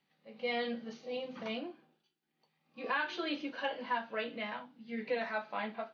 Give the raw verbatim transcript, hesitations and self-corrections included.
Again, the same thing. You actually, if you cut it in half right now, you're gonna have fine puff